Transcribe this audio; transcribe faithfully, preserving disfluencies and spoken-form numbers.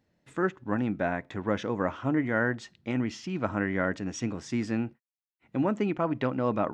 First running back to rush over one hundred yards and receive one hundred yards in a single season. And one thing you probably don't know about